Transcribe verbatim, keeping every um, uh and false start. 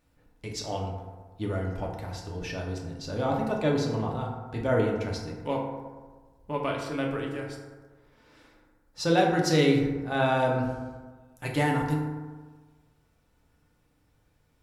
it's on your own podcast or show, isn't it? So yeah, I think I'd go with someone like that. It'd be very interesting. What, what about a celebrity guest? Celebrity, um, again, I think